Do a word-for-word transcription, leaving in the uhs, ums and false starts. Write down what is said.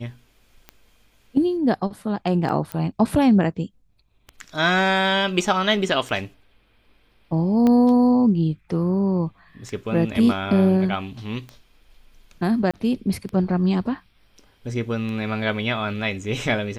Ya. Ini nggak offline, eh nggak offline, offline berarti. Uh, bisa online, bisa offline. Oh gitu. Meskipun berarti, emang uh, RAM. Hmm? Nah, berarti meskipun RAM-nya apa? Meskipun emang RAM-nya online sih kalau bisa.